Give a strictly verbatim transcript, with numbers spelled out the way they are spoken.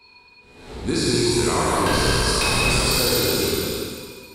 This means that our